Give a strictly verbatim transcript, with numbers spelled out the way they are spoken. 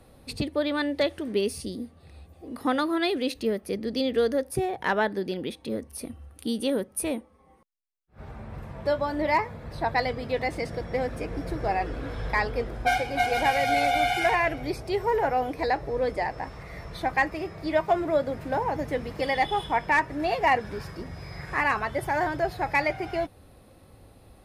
বৃষ্টির পরিমাণটা একটু বেশি, ঘন ঘনই বৃষ্টি হচ্ছে, দুদিন রোদ হচ্ছে আবার দুদিন বৃষ্টি হচ্ছে, কী যে হচ্ছে। তো বন্ধুরা, সকালে ভিডিওটা শেষ করতে হচ্ছে, কিছু করার নেই। কালকে দুপুর থেকে যেভাবে মেঘ উঠলো আর বৃষ্টি হলো, রং খেলা পুরো যাতা। সকাল থেকে কীরকম রোদ উঠলো, অথচ বিকেলে দেখো হঠাৎ মেঘ আর বৃষ্টি। আর আমাদের সাধারণত সকালে থেকেও